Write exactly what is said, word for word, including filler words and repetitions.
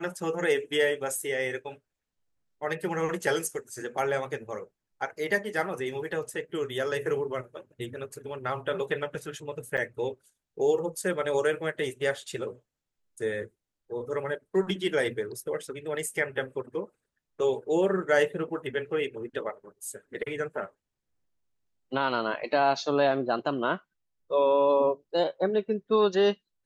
হচ্ছে ও ধরো এফবিআই বা সিআই এরকম অনেকে মোটামুটি চ্যালেঞ্জ করতেছে যে পারলে আমাকে ধরো। আর এটা কি জানো যে এই মুভিটা হচ্ছে একটু রিয়েল লাইফের উপর বানানো। এইখানে হচ্ছে তোমার নামটা, লোকের নামটা ছিল সম্ভবত ফ্র্যাঙ্ক। ও ওর হচ্ছে মানে ওর এরকম একটা ইতিহাস ছিল যে ও ধরো মানে প্রোডিজি লাইফের, বুঝতে পারছো, কিন্তু মানে স্ক্যাম ট্যাম করতো। তো ওর লাইফের উপর ডিপেন্ড করে এই মুভিটা বানানো হচ্ছে, এটা কি জানতা? না না না, এটা আসলে আমি জানতাম না। তো এ- এমনি কিন্তু যে